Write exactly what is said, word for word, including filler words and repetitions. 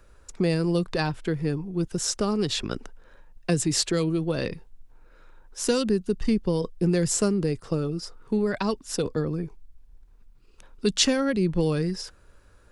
The man looked after him with astonishment as he strode away. So did the people in their Sunday clothes who were out so early. The charity boys